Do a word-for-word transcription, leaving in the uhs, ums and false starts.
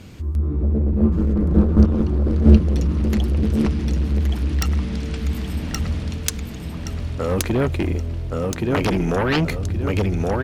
Okie dokie. Okie dokie. Am I getting more ink? Am I getting more?